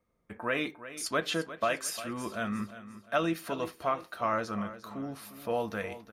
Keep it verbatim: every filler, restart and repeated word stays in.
A grey sweatshirt bikes through an alley full of parked cars on a cool fall day.